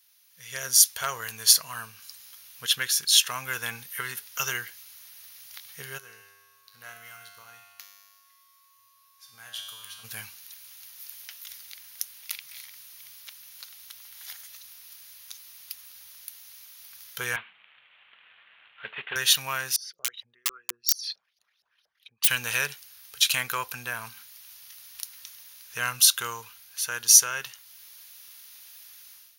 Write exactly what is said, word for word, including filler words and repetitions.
He has power in this arm, which makes it stronger than every other, every other anatomy on his body. It's magical or something. But yeah, articulation-wise, all you can do is you can turn the head, but you can't go up and down. The arms go side to side.